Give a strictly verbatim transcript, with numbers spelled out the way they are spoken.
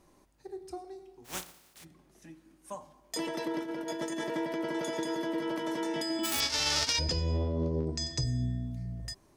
Hit it, Tony. One, two, three, four.